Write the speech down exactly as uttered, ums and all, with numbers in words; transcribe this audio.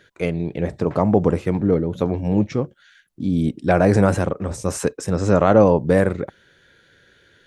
en, en nuestro campo, por ejemplo, lo usamos mucho y la verdad que se nos hace, nos hace- se nos hace raro ver